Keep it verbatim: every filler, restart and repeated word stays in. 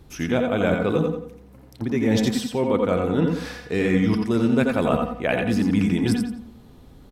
suyla alakalı. Bir de Gençlik Spor Bakanlığı'nın e, yurtlarında kalan, yani bizim bildiğimiz